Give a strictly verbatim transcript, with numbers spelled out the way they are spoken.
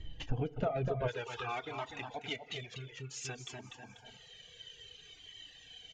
Verrückter also bei der Frage nach dem objektiven Zentrum.